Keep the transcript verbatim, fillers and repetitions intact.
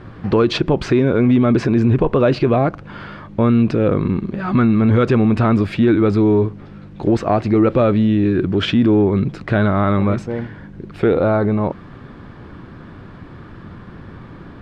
Deutsch-Hip-Hop-Szene irgendwie mal ein bisschen in diesen Hip-Hop-Bereich gewagt. Und ähm, ja, man, man hört ja momentan so viel über so großartige Rapper wie Bushido und keine Ahnung was. Für, äh, genau.